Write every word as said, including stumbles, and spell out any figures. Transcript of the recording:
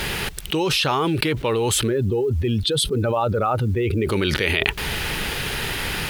تو شام کے پڑوس میں دو دلچسپ نوادرات دیکھنے کو ملتے ہیں۔